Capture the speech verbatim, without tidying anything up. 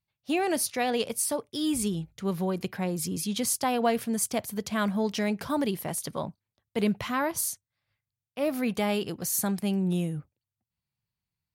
Here in Australia, it's so easy to avoid the crazies. You just stay away from the steps of the town hall during comedy festival. But in Paris, every day it was something new.